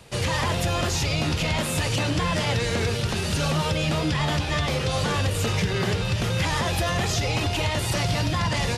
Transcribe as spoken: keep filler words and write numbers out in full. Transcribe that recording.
どうにもならないロマネスクハートの神経叫んだれる